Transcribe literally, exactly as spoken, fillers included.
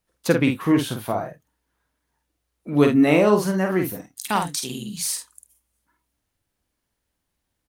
to be crucified with nails and everything. Oh, jeez.